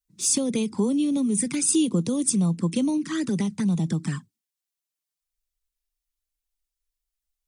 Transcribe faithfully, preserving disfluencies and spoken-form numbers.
希少で購入の難しいご当地のポケモンカードだったのだとか。